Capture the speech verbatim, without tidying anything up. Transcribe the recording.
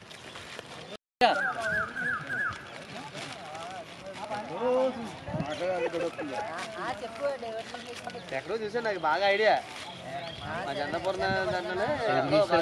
ఎక్కడో చూసాను నాకు బాగా ఐడియా మా చంద్రపురం దాంట్లోనే